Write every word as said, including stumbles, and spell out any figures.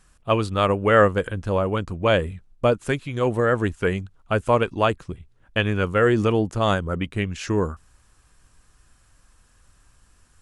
I was not aware of it until I went away, but thinking over everything, I thought it likely, and in a very little time I became sure.